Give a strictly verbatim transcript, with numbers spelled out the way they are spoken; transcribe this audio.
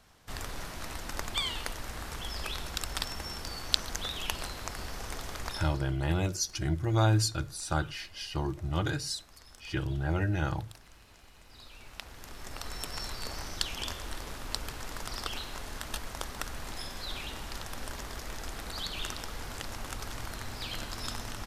How they managed to improvise at such short notice, she'll never know.